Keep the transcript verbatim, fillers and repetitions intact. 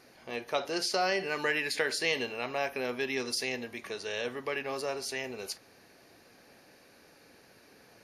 I cut this side and I'm ready to start sanding, and I'm not going to video the sanding because everybody knows how to sand, and it's